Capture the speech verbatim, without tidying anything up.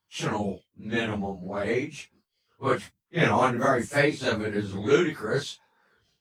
national minimum wage, which, you know, on the very face of it is ludicrous.